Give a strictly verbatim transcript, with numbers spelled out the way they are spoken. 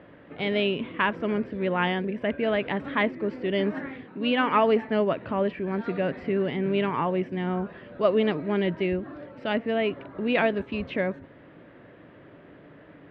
and they have someone to rely on, because I feel like as high school students, we don't always know what college we want to go to, and we don't always know what we want to do. So I feel like we are the future of